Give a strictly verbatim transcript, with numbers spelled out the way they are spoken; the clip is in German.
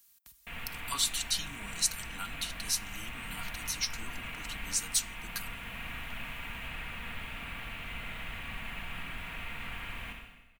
Osttimor ist ein Land, dessen Leben nach der Zerstörung durch die Besetzung begann.